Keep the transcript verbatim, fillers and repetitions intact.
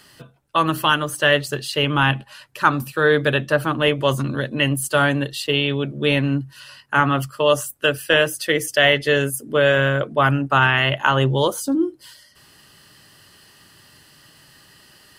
on the final stage that she might come through, but it definitely wasn't written in stone that she would win. Um, of course, the first two stages were won by Ali Wollaston.